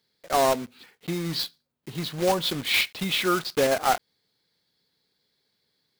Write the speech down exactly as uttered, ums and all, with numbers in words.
Um, he's he's worn some sh- T-shirts that I,